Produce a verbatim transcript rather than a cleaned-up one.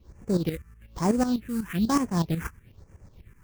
っている台湾風ハンバーガーです。